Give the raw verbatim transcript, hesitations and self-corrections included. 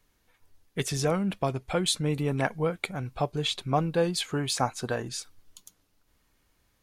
It is owned by the Postmedia Network and published Mondays through Saturdays.